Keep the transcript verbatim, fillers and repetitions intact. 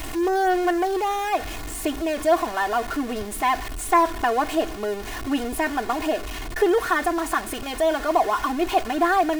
มึงมันไม่ได้ซิกเนเจอร์ของร้านเราคือวิงแซบแซบแปลว่าเผ็ดมึงวิงแซบมันต้องเผ็ดคือลูกค้าจะมาสั่งซิกเนเจอร์แล้วก็บอกว่าเอาไม่เผ็ดไม่ได้มัน